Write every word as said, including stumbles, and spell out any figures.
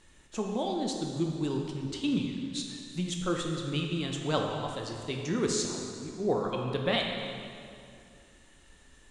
So long as the goodwill continues, these persons may be as well off as if they drew a salary or owned a bank.